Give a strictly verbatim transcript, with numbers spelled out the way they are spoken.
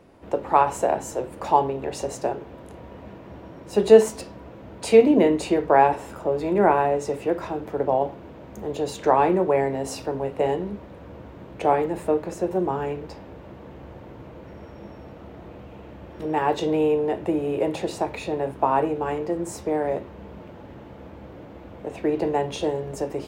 the process of calming your system. So just tuning into your breath, closing your eyes if you're comfortable, and just drawing awareness from within, drawing the focus of the mind. Imagining the intersection of body, mind, and spirit, the three dimensions of the